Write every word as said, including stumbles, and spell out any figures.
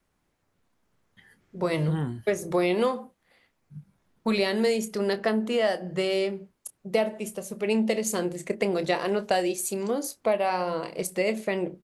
Bueno, Mm, pues bueno, Julián, me diste una cantidad de, de artistas súper interesantes que tengo ya anotadísimos para este Defen-